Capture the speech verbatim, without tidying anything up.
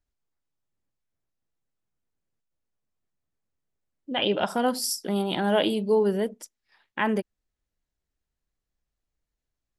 لا يبقى خلاص، يعني انا رأيي go with it. عندك